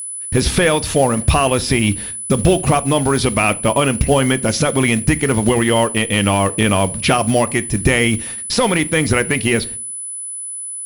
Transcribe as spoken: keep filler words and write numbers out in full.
his failed foreign policy. The bullcrap numbers about the unemployment, that's not really indicative of where we are in, in our in our job market today. So many things that I think he has